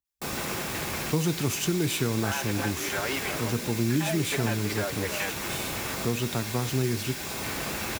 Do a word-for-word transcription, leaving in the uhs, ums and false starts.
To, że troszczymy się o naszą duszę, to, że powinniśmy się o nią zatroszczyć, to, że tak ważne jest życie.